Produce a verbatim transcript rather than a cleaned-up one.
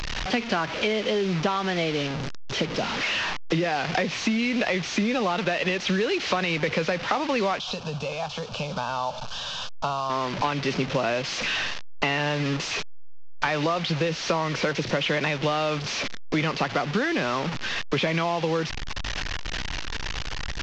TikTok, it is dominating TikTok. Yeah, I've seen I've seen a lot of that, and it's really funny because I probably watched it the day after it came out um, on Disney Plus, and I loved this song, Surface Pressure, and I loved We Don't Talk About Bruno, which I know all the words